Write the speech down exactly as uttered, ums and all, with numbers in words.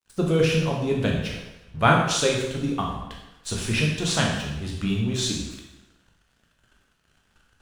The version of the adventure, vouchsafed to the aunt, sufficient to sanction his being received.